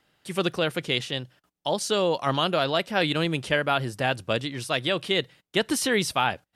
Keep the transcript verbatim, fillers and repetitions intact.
Thank you for the clarification. Also, Armando, I like how you don't even care about his dad's budget. You're just like, yo, kid, get the Series five.